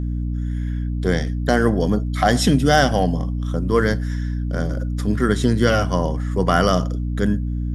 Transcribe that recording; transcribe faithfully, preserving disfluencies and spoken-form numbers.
对，但是我们谈兴趣爱好嘛，很多人，呃，从事的兴趣爱好，说白了跟